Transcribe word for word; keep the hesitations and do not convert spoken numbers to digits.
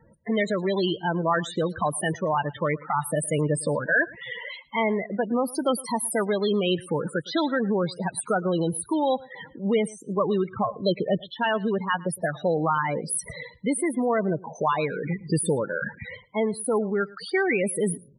And there's a really um, large field called central auditory processing disorder. And but most of those tests are really made for, for children who are struggling in school with what we would call, like a child who would have this their whole lives. This is more of an acquired disorder. And so we're curious, is